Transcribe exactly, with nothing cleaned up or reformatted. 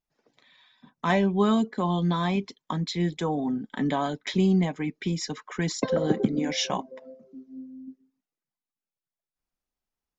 I'll work all night until dawn, and I'll clean every piece of crystal in your shop.